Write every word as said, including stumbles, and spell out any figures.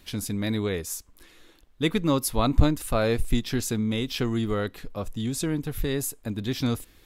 in many ways. Liquid Notes one point five features a major rework of the user interface and additional